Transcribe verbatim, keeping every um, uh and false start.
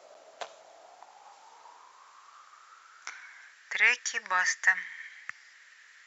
треки баста